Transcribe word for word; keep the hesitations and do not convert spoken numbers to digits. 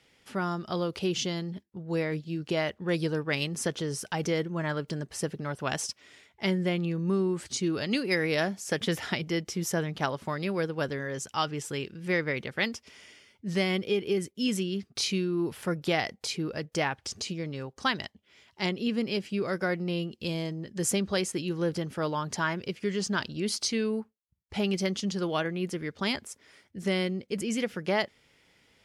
from a location where you get regular rain, such as I did when I lived in the Pacific Northwest, and then you move to a new area, such as I did to Southern California, where the weather is obviously very, very different, then it is easy to forget to adapt to your new climate. And even if you are gardening in the same place that you've lived in for a long time, if you're just not used to paying attention to the water needs of your plants, then it's easy to forget.